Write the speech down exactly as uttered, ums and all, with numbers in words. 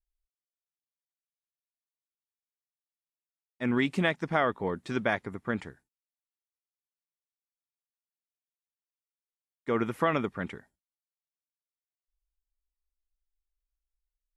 and reconnect the power cord to the back of the printer. Go to the front of the printer.